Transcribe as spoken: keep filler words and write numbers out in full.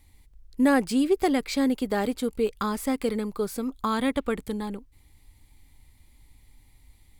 నా జీవిత లక్ష్యానికి దారి చూపే ఆశాకిరణం కోసం ఆరాటపడుతున్నాను.